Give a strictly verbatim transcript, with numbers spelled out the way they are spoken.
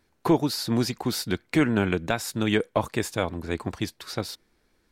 Chorus Musicus de Köln, le Das Neue Orchester. Donc vous avez compris, tout ça